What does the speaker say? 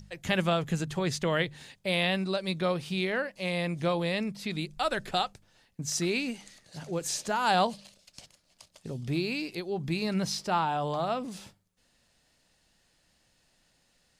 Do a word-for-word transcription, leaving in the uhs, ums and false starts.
kind of a, because of Toy Story. And let me go here and go into the other cup and see what style it'll be. It will be in the style of